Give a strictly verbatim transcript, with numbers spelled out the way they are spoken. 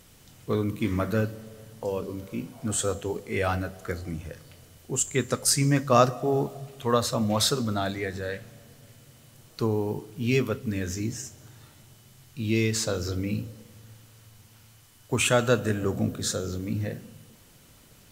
और उनकी मदद और उनकी नुसरत व एआनत करनी है। उसके तक़सीम कार को थोड़ा सा मौसर बना लिया जाए तो ये वतन अज़ीज़, ये सरज़मी कुशादा दिल लोगों की सरज़मी है।